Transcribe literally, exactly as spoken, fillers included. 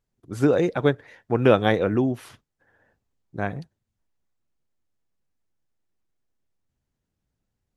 rưỡi à quên, một nửa ngày ở Louvre. Đấy.